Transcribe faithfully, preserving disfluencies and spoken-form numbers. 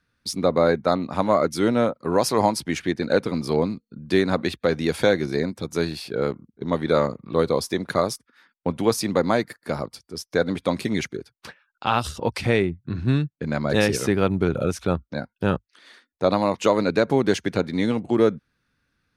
dabei. Dann haben wir als Söhne, Russell Hornsby spielt den älteren Sohn. Den habe ich bei The Affair gesehen. Tatsächlich äh, immer wieder Leute aus dem Cast. Und du hast ihn bei Mike gehabt. Das, der hat nämlich Don King gespielt. Ach, okay. Mhm. In der Mike-Serie. Ja, ich sehe gerade ein Bild. Alles klar. Ja. ja. Dann haben wir noch Jovan Adepo. Der spielt halt den jüngeren Bruder.